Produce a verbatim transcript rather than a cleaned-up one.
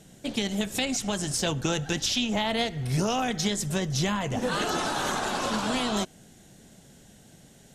Her face wasn't so good, but she had a gorgeous vagina. Really.